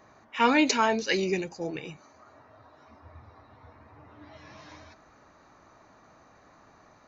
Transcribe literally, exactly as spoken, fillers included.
How many times are you gonna call me?